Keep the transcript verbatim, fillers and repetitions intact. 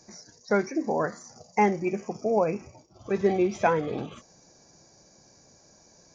Trojan Horse, and Beautiful Boy were the new signings.